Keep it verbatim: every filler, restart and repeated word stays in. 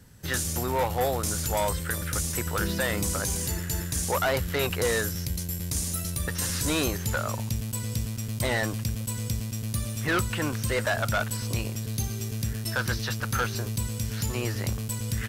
Just blew a hole in this wall is pretty much what people are saying, but what I think is it's a sneeze though, and who can say that about a sneeze? Because it's just a person sneezing.